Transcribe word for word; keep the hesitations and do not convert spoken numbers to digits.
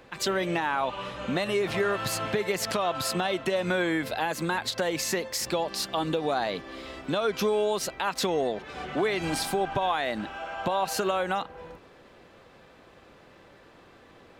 Battering now. Many of Europe's biggest clubs made their move as match day six got underway. No draws at all. Wins for Bayern, Barcelona,